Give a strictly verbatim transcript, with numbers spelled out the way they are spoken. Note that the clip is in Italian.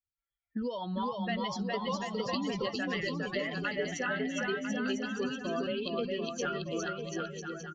L'uomo venne sottoposto immediatamente ad esami dei fluidi corporei e dei sangue.